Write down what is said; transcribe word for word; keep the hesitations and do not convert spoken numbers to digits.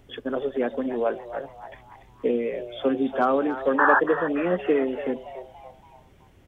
de la sociedad conyugal, ¿verdad? Eh, solicitado el informe de la telefonía, se, se